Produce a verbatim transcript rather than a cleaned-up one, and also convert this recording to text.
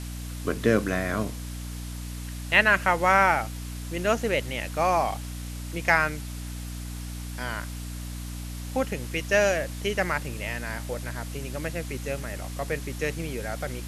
เหมือนเดิมแล้วแน่นะครับว่า Windows สิบเอ็ดเนี่ยก็มีการอ่าพูดถึงฟีเจอร์ที่จะมาถึงในอนาคตนะครับจริงๆก็ไม่ใช่ฟีเจอร์ใหม่หรอกก็เป็นฟีเจอร์ที่มีอยู่แล้วแต่มี